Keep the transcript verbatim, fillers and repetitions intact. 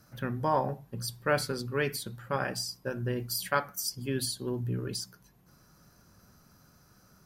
Turnbull expresses great surprise that the extract's use will be risked.